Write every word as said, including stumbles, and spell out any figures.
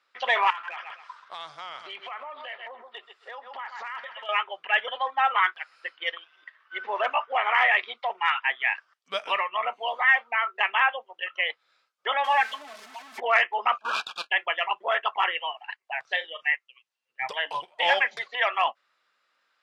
vaca. Ajá. ¿Y para dónde? Es un pasaje que me va a comprar. Yo le doy una vaca si te quieren. Y podemos cuadrar y allí tomar allá. Be- Pero no le puedo dar más ganado porque es que yo le doy a un, un puerco, una puerca, llama puerca paridora, para ser honesto. Dígame si sí o no.